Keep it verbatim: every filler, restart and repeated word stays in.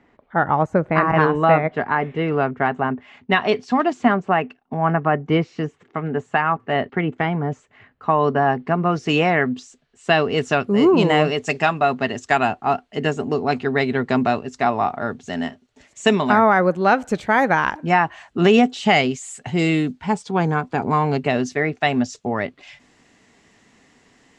are also fantastic. I love, I do love dried lamb. Now, it sort of sounds like one of our dishes from the South that's pretty famous called uh, gumbo zierbes. So it's a, Ooh. you know, it's a gumbo, but it's got a, a, it doesn't look like your regular gumbo. It's got a lot of herbs in it. Similar. Oh, I would love to try that. Yeah. Leah Chase, who passed away not that long ago, is very famous for it.